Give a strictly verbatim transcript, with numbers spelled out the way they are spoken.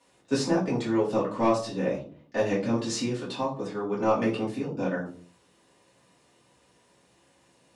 The snapping turtle felt cross today, and had come to see if a talk with her would not make him feel better.